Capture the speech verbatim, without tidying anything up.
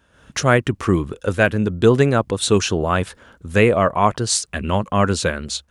tried to prove that in the building up of social life, they are artists and not artisans.